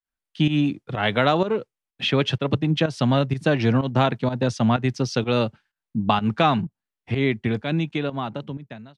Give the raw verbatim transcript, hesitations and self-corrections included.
की रायगडावर शिवछत्रपतींच्या समाधीचा जीर्णोद्धार किंवा त्या समाधीचं सगळं बांधकाम हे टिळकांनी केलं. मग आता तुम्ही त्यांना